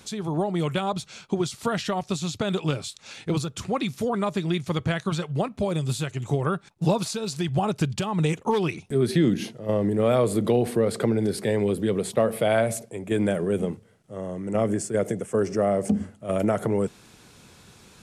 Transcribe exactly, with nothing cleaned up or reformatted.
receiver Romeo Doubs, who was fresh off the suspended list. It was a twenty-four nothing lead for the Packers at one point in the second quarter. Love says they wanted to dominate early. It was huge. Um, you know, that was the goal for us coming in this game, was to be able to start fast and get in that rhythm. Um, and obviously, I think the first drive, uh, not coming with